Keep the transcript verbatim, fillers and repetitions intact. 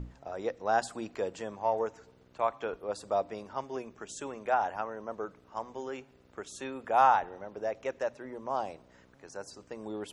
Uh, yet last week, uh, Jim Hallworth talked to us about being humbly pursuing God. How many remembered humbly pursue God? Remember that? Get that through your mind, because that's the thing we were